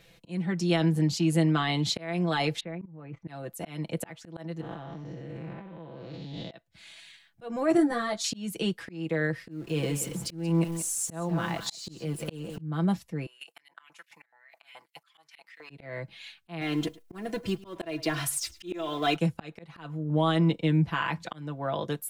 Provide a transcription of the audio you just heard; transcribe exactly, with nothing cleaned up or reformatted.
in her D Ms and she's in mine, sharing life, sharing voice notes, and it's actually lended to the But more than that, she's a creator who is doing so much. She is a mom of three and an entrepreneur and a content creator. And one of the people that I just feel like if I could have one impact on the world, it's